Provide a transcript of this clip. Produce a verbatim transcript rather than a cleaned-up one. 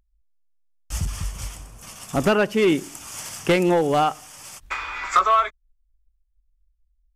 新しい元号は